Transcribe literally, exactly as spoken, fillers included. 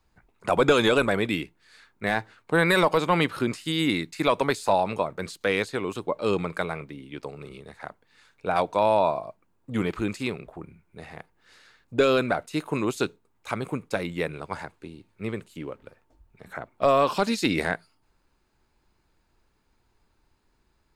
แต่ว่าเดินเยอะเกินไปไม่ดีนะเพราะฉะนั้นเนี่ยเราก็จะต้องมีพื้นที่ที่เราต้องไปซ้อมก่อนเป็นสเปซที่เรารู้สึกว่าเออมันกำลังดีอยู่ตรงนี้นะครับแล้วก็อยู่ในพื้นที่ของคุณนะฮะเดินแบบที่คุณรู้สึกทำให้คุณใจเย็นแล้วก็แฮปปี้นี่เป็นคีย์เวิร์ดเลยนะครับเอ่อข้อที่สี่ฮะ